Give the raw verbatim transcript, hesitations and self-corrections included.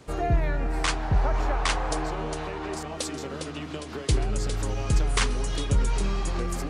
Stands. Touchdown. So they, they offseason, Urban, you've known Greg Madison for a long time. Worked with him at Florida.